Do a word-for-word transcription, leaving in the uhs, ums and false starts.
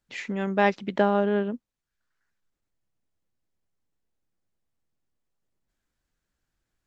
düşünüyorum. Belki bir daha ararım.